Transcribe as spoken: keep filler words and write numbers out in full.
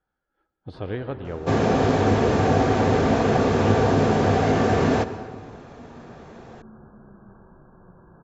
Ẓriɣ ad yaweḍ.